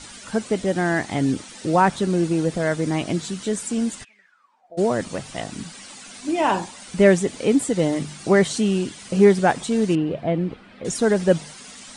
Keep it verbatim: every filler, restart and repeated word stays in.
cook the dinner and watch a movie with her every night, and she just seems bored with him. Yeah. There's an incident where she hears about Judy, and sort of the